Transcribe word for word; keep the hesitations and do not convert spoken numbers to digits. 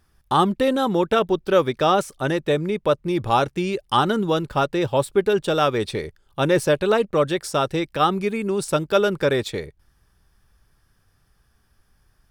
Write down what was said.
આમ્ટેના મોટા પુત્ર વિકાસ અને તેમની પત્ની ભારતી આનંદવન ખાતે હોસ્પિટલ ચલાવે છે અને સેટેલાઇટ પ્રોજેક્ટ્સ સાથે કામગીરીનું સંકલન કરે છે.